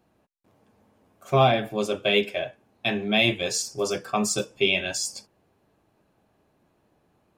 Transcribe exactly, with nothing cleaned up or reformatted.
Clive was a baker and Mavis was a concert pianist.